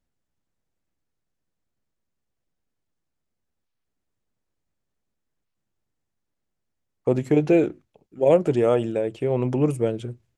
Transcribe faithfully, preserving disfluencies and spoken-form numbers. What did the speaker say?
Kadıköy'de vardır ya illaki. Onu buluruz bence.